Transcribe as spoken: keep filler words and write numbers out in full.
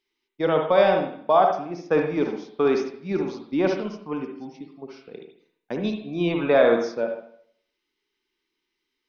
European Bat Lissa вирус, то есть вирус бешенства летучих мышей. Они не являются